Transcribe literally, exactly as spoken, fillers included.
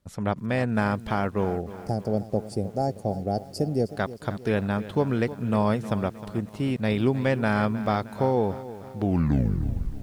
สำหรับแม่น้ำพาโรทางตะวันตกเฉียงใต้ของรัฐเช่นเดียวกับคำเตือนน้ำท่วมเล็กน้อยสำหรับพื้นที่ในลุ่มแม่น้ำบาโคบูลู